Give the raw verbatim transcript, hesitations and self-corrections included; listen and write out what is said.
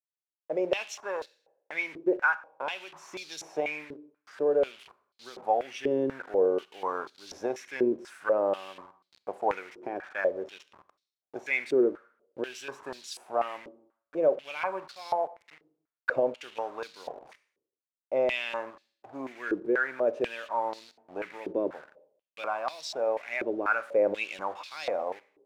I mean, that's the, I mean, I, I would see the same sort of revulsion or or resistance from before there was hashtag resistance. The same sort of resistance from, you know, what I would call comfortable liberals, and who were very much in their own liberal bubble. But I also, I have a lot of family in Ohio